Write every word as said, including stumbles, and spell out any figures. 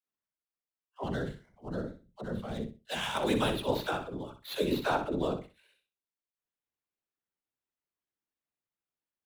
I wonder if I wonder I wonder if I ah, we might as well stop and look. So you stop and look